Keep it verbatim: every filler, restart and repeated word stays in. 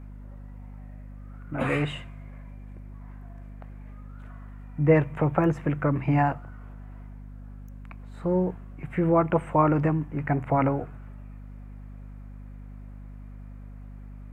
Naresh. Their profiles will come here. So if you want to follow them, you can follow.